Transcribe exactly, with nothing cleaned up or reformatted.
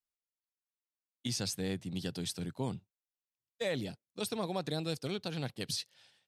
Είσαστε έτοιμοι για το ιστορικόν? Τέλεια. Δώστε μου ακόμα τριάντα δευτερόλεπτα για να αρκέψει.